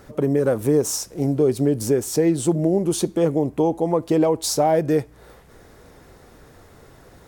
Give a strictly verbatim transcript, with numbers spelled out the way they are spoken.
A primeira vez, em dois mil e dezesseis, o mundo se perguntou como aquele outsider